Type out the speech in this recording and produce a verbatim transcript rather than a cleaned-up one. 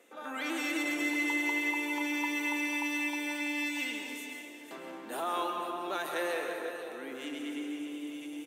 Breathe down my head.